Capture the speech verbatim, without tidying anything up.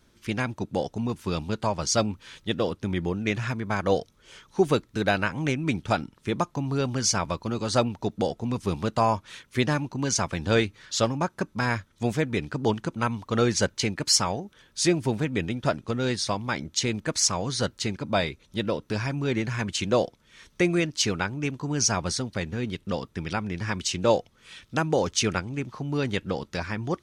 Phía Nam cục bộ có mưa vừa mưa to và dông, nhiệt độ từ mười bốn đến hai mươi ba độ. Khu vực từ Đà Nẵng đến Bình Thuận, phía Bắc có mưa, mưa rào và có nơi có dông, cục bộ có mưa vừa mưa to. Phía Nam có mưa rào vài nơi, gió Đông Bắc cấp ba, vùng ven biển cấp bốn, cấp năm, có nơi giật trên cấp sáu. Riêng vùng ven biển Ninh Thuận có nơi gió mạnh trên cấp sáu, giật trên cấp bảy, nhiệt độ từ hai mươi đến hai mươi chín độ. Tây Nguyên chiều nắng đêm có mưa rào và dông vài nơi, nhiệt độ từ mười lăm đến hai mươi chín độ. Nam Bộ chiều nắng đêm không mưa, nhiệt độ từ hai mươi mốt